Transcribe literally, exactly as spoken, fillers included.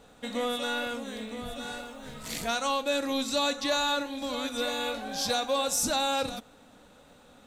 خراب روزا گرم بودن، شبا سرد